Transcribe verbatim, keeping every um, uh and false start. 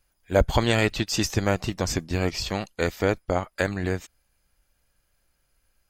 La première étude systématique dans cette direction est faite par M. Lev.